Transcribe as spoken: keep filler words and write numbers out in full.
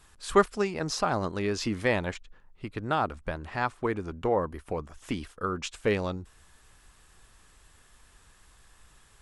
Swiftly and silently as he vanished, he could not have been halfway to the door before the thief urged Phelan.